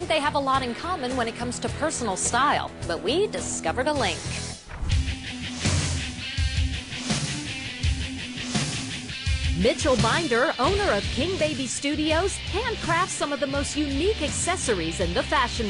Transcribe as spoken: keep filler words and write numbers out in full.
They have a lot in common when it comes to personal style, but we discovered a link. Mitchell Binder, owner of King Baby Studios, handcrafts some of the most unique accessories in the fashion